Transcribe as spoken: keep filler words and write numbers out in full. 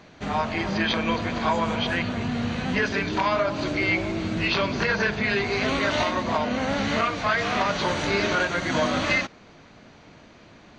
Da geht es hier schon los mit Hauen und Stechen. Hier sind Fahrer zugegen, die schon sehr, sehr viele E M-Erfahrung haben. Frank Meisel hat schon E M-Rennen gewonnen.